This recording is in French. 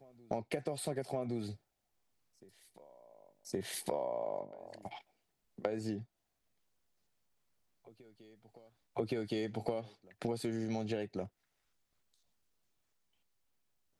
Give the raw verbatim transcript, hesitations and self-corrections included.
En quatorze cent quatre-vingt-douze. C'est fort. C'est fort. Vas-y. Vas-y. Ok, ok, pourquoi? Ok, ok, pourquoi? Pourquoi ce jugement direct là?